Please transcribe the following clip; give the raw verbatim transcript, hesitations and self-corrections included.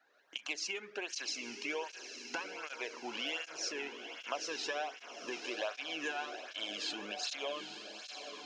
y que siempre se sintió tan nuevejuliense, más allá de que la vida y su misión